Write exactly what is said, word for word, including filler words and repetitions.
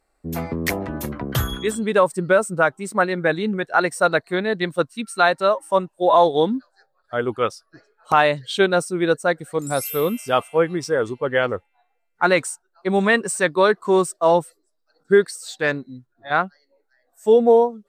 Wir sind wieder auf dem Börsentag, diesmal in Berlin mit Alexander Köhne, dem Vertriebsleiter von ProAurum. Hi Lukas. Hi, schön, dass du wieder Zeit gefunden hast für uns. Ja, freue ich mich sehr, super gerne. Alex, im Moment ist der Goldkurs auf Höchstständen. Ja? FOMO,